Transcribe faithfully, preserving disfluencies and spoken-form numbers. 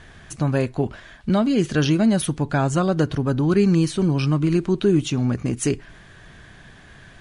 veku. Novije istraživanja su pokazala da trubaduri nisu nužno bili putujući umetnici.